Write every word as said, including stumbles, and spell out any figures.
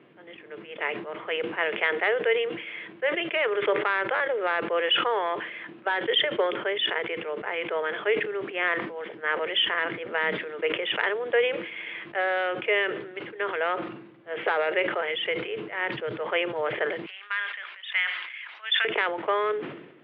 رو بی رگبارهای پراکنده رو داریم. ضمن که امروز و فردا علاوه بر بارش‌ها وزش بادهای شدید رو برای دامنه‌های جنوبی البرز، نوار شرقی و جنوب کشورمون داریم که میتونه حالا سبب کاهش دید در جاده‌های مواصلاتی مناطق بشه. بارش‌ها کماکان